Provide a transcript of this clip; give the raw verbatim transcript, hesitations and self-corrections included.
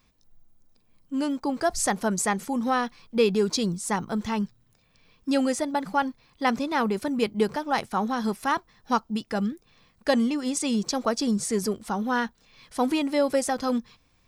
Ngưng cung cấp sản phẩm dàn phun hoa để điều chỉnh giảm âm thanh. Nhiều người dân băn khoăn làm thế nào để phân biệt được các loại pháo hoa hợp pháp hoặc bị cấm, cần lưu ý gì trong quá trình sử dụng pháo hoa. Phóng viên vê o vê Giao thông